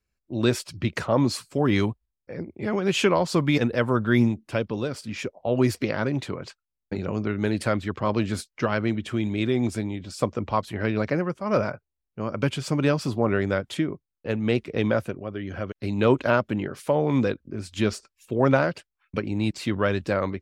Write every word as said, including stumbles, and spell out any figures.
list becomes for you. And, you know, and it should also be an evergreen type of list. You should always be adding to it. You know, there are many times you're probably just driving between meetings and you just, something pops in your head. You're like, I never thought of that. You know, I bet you somebody else is wondering that too. And make a method, whether you have a note app in your phone that is just for that, but you need to write it down.